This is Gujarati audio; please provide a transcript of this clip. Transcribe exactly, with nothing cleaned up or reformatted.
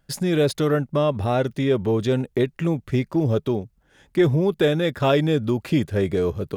પાસની રેસ્ટોરન્ટમાં ભારતીય ભોજન એટલું ફિક્કું હતું કે હું તેને ખાઈને દુઃખી થઈ ગયો હતો.